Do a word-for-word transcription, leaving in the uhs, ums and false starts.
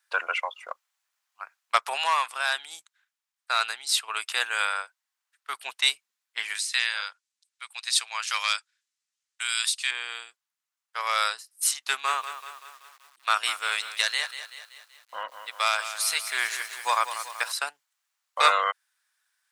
t'as de la chance, tu vois. Ouais. Bah pour moi, un vrai ami, c'est un ami sur lequel euh, je peux compter et je sais, euh, je peux compter sur moi. Genre, euh, le, ce que, genre, euh, si demain il m'arrive euh, une galère, mmh, et bah je sais que je vais pouvoir appeler cette personne. Comme, ouais, ouais.